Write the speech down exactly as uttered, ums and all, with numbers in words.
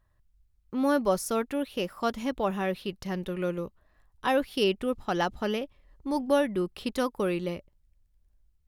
মই বছৰটোৰ শেষতহে পঢ়াৰ সিদ্ধান্ত ল'লো আৰু সেইটোৰ ফলাফলে মোক বৰ দুঃখিত কৰিলে।